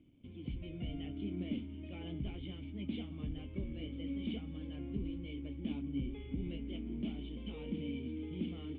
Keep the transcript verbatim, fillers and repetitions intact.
Քիչվի մենակի մեջ, կարանդաժ անցնենք ժամանակով է, տեսնեն ժամանակ դու իներ, բայց լավն էր, ու մեկտեղ ու բաժը թարներ, հիմա